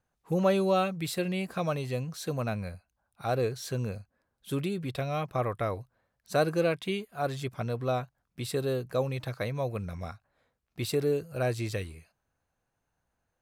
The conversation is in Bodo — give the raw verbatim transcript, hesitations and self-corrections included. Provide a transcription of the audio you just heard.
हुमायूँआ बिसोरनि खामानिजों सोमोनाङो आरो सोङो जुदि बिथाङा भारतआव जारगोराथि आरजिफानोब्ला बिसोरो गावनि थाखाय मावगोन नामा, बिसोरो राजि जायो।